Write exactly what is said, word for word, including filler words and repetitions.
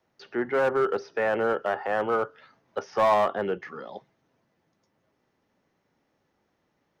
screwdriver, a spanner, a hammer, a saw, and a drill.